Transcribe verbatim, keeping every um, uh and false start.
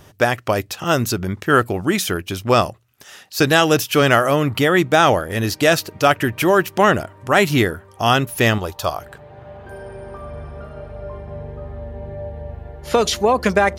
backed by tons of empirical research as well. So now let's join our own Gary Bauer and his guest, Doctor George Barna, right here on Family Talk. Folks, welcome back